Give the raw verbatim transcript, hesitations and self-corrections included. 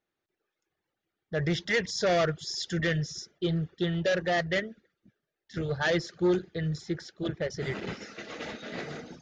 The district serves students in kindergarten through high school in six school facilities.